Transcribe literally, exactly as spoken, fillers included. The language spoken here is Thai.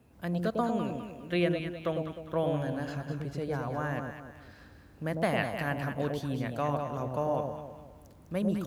อันนี้ก็ต้องเรียนตรงๆเลยนะคะคุณพิชยาว่าแม้แต่การทำ โอ ที เนี่ยก็เราก็ไม่มี